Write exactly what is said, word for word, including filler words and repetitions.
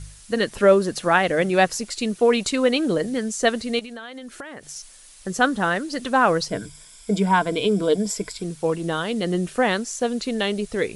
Then it throws its rider in U F sixteen forty-two in England and seventeen eighty-nine in France. And sometimes it devours him, and you have in England sixteen forty-nine and in France seventeen ninety-three.